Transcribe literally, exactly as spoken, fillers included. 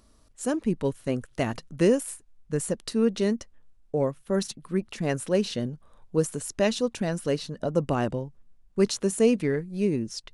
Some people think that this, the Septuagint, or First Greek translation, was the special translation of the Bible which the Savior used.